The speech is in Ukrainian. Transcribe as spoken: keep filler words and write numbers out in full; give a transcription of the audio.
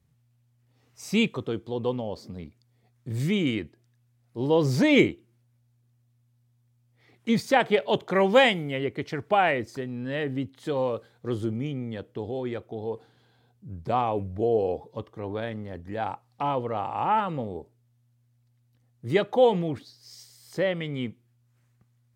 Сік отой плодоносний від лози. І всяке откровення, яке черпається не від цього розуміння того, якого дав Бог откровення для Аврааму, в якому ж семені